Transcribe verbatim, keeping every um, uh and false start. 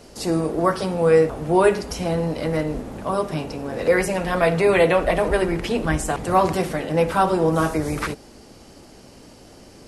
to working with wood, tin, and then oil painting with it. Every single time I do it, I don't I don't really repeat myself. They're all different, and they probably will not be repeated.